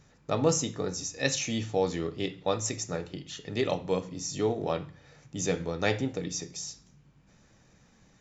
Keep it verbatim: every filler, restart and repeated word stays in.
Number sequence is S three four zero eight one six nine H and date of birth is zero one December nineteen thirty-six.